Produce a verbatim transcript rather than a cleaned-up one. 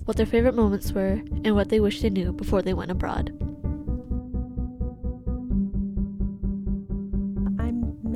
what their favorite moments were, and what they wish they knew before they went abroad.